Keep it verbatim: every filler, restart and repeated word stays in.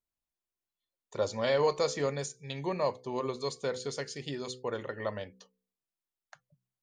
Tras nueve votaciones, ninguno obtuvo los dos tercios exigidos por el reglamento.